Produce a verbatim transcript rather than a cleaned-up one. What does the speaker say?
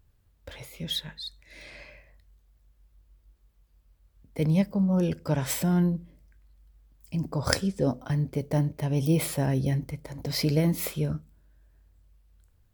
preciosas. Tenía como el corazón encogido ante tanta belleza y ante tanto silencio.